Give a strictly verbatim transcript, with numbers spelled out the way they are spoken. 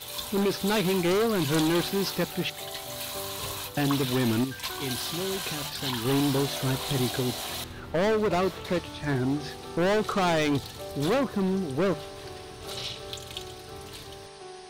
when Miss Nightingale and her nurses stepped to and the women in snowy caps and rainbow-striped petticoats, all with outstretched hands, all crying, "Welcome, welcome."